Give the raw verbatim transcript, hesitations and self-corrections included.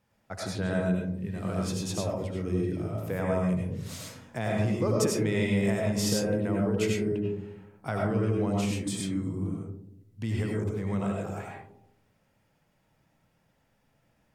oxygen, and you know, his, his health was really uh, failing. And he looked at me and he said, you know, Richard, I really want you to be here with me when I die.